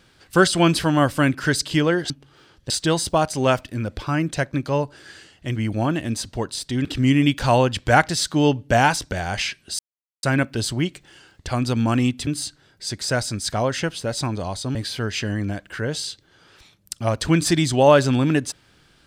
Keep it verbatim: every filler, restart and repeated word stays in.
First one's from our friend Chris Keeler. There's still spots left in the Pine Technical N B one and support Student Community College Back to School Bass Bash. Sign up this week. Tons of money, success, and scholarships. That sounds awesome. Thanks for sharing that, Chris. Uh, Twin Cities Walleyes Unlimited.